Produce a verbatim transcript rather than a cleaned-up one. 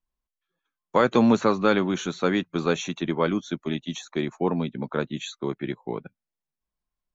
Поэтому мы создали Высший совет по защите революции, политической реформы и демократического перехода.